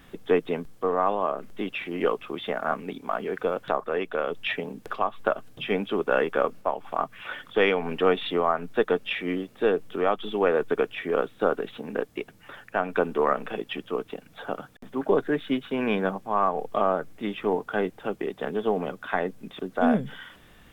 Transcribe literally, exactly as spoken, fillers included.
最近 Berala 地区有出现案例嘛，有一个小的一个群 cluster 群组的一个爆发，所以我们就会希望这个区，这主要就是为了这个区而设的新的点，让更多人可以去做检测。如果是西西里的话，呃，地区我可以特别讲，就是我们有开，就是在